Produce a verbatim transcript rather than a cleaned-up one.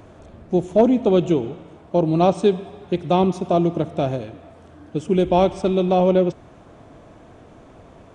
वो फौरी तवज्जो और मुनासिब इक़दाम से ताल्लुक़ रखता है। रसूल पाक सल्लल्लाहु अलैहि वसल्लम